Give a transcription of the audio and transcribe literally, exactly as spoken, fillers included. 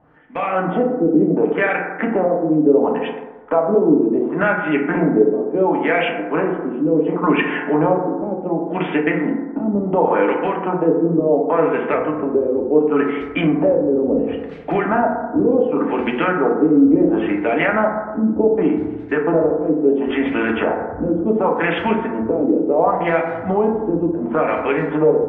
va încet să prindă chiar câteva cuvinte românești. Tabloul de destinație plin de Bacău, Iași, București, Chișinău și Cluj, uneori cu patru curse pe zi. Amândouă aeroporturi descând la o bază de statutul de aeroporturi interne românești. Culmea, grosul vorbitorilor de engleză și italiană sunt copii de până la paisprezece cincisprezece ani. Născuți sau crescuți în Italia sau Anglia, mulți se duc în țara părinților